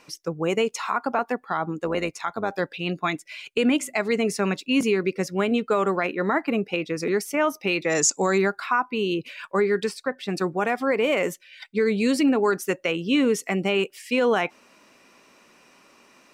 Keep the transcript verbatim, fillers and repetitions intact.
the way they talk about their problem, the way they talk about their pain points, it makes everything so much easier, because when you go to write your marketing pages or your sales pages or your copy or your descriptions or whatever it is, you're using the words that they use and they feel like